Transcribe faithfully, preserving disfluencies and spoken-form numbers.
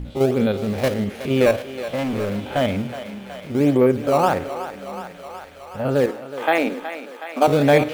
organism having fear, anger and pain, we would die. Now that pain, Mother Nature